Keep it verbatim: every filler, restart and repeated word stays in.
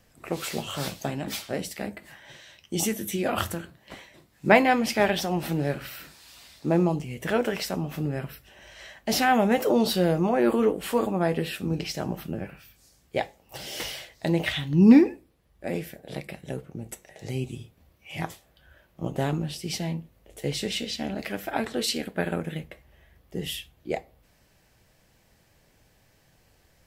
Klokslag uh, bijna geweest, kijk. Je zit het hier achter. Mijn naam is Karin Stammer van der Werf. Mijn man die heet Roderick Stammer van der Werf. En samen met onze mooie roedel vormen wij dus familie Stammer van der Werf. Ja. En ik ga nu even lekker lopen met Lady. Ja. Want de dames die zijn, de twee zusjes zijn lekker even uitlogeren bij Roderick. Dus ja.